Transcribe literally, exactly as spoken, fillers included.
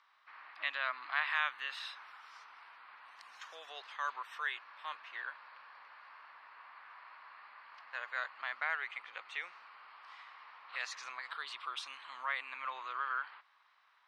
And um, I have this twelve volt Harbor Freight pump here that I've got my battery connected up to. Yes, because I'm like a crazy person. I'm right in the middle of the river.